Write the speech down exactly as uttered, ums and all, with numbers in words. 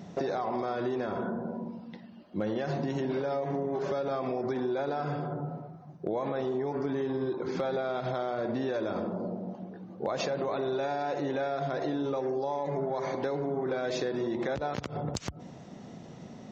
أعمالنا من يهده الله فلا مضل له ومن يضلل فلا هادي له وأشهد أن لا إله إلا الله وحده لا شريك له